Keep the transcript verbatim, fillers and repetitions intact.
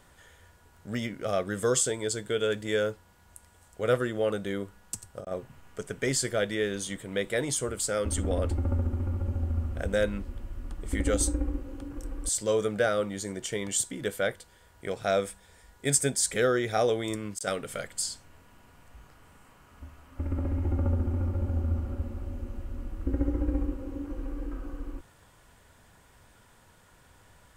Re, uh, reversing is a good idea. Whatever you want to do. Uh, but the basic idea is you can make any sort of sounds you want. And then if you just slow them down using the change speed effect, you'll have instant scary Halloween sound effects.